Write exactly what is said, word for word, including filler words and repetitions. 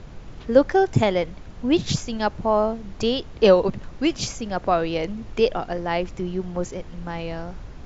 Local talent. Which Singapore dead eh, which Singaporean dead or alive do you most admire?